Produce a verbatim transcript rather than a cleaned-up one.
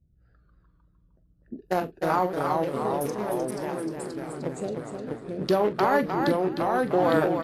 Don't argue, don't argue, or